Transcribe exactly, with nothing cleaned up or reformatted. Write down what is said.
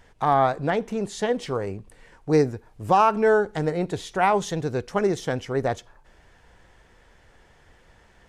uh, nineteenth century with Wagner and then into Strauss into the twentieth century. That's